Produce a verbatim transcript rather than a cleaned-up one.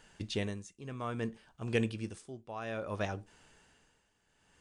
Jennings. In a moment, I'm going to give you the full bio of our